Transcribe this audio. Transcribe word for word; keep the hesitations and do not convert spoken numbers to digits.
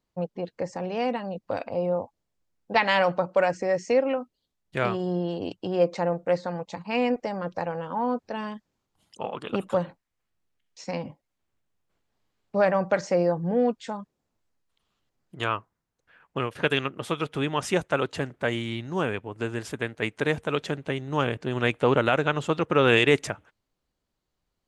permitir que salieran y pues ellos ganaron, pues por así decirlo, Ya. y, y echaron preso a mucha gente, mataron a otra Oh, qué y loco. pues sí, fueron perseguidos mucho. Ya. Bueno, fíjate que no- nosotros estuvimos así hasta el ochenta y nueve, pues desde el setenta y tres hasta el ochenta y nueve. Tuvimos una dictadura larga nosotros, pero de derecha.